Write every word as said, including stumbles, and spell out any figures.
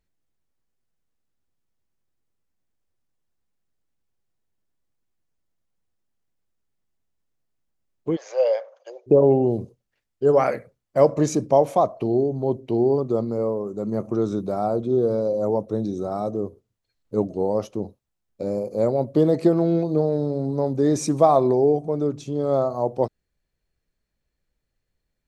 Pois é, então, eu, a- é o principal fator, motor da, meu, da minha curiosidade, é, é o aprendizado. Eu gosto. É, é uma pena que eu não, não, não dei esse valor quando eu tinha a oportunidade